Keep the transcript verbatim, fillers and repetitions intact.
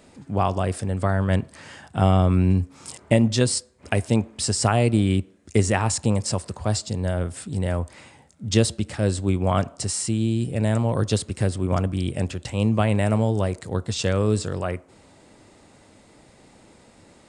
wildlife and environment. Um, and just, I think society is asking itself the question of, you know, just because we want to see an animal or just because we want to be entertained by an animal like orca shows or like